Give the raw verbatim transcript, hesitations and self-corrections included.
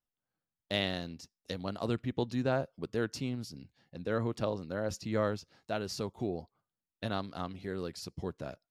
And and when other people do that with their teams and, and their hotels and their S T Rs, that is so cool. And I'm I'm here to like support that.